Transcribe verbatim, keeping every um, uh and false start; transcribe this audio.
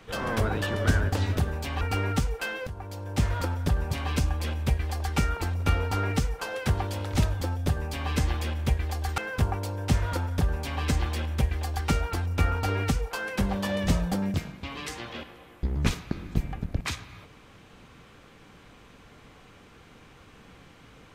Oh, the humanity.